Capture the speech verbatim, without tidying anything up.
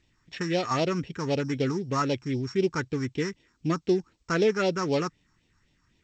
ಪರೀಕ್ಷೆಯ ಆರಂಭಿಕ ವರದಿಗಳು ಬಾಲಕಿ ಉಸಿರು ಕಟ್ಟುವಿಕೆ ಮತ್ತು ತಲೆಗಾದ ಒಳ